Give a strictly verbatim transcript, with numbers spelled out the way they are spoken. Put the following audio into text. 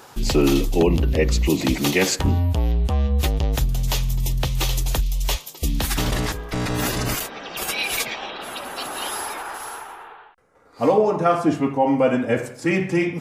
und exklusiven Gästen. Hallo und herzlich willkommen bei den F C Theken